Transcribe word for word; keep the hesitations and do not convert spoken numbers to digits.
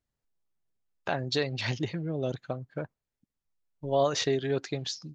Bence engelleyemiyorlar kanka. Val şey Riot Games